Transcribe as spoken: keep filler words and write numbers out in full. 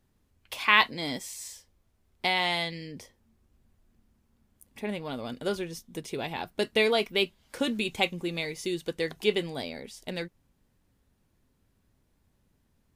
Katniss and I'm trying to think of one other one. Those are just the two I have. But they're like, they could be technically Mary Sue's, but they're given layers. And they're